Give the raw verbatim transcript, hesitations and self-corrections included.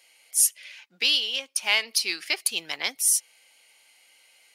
B, ten to fifteen minutes.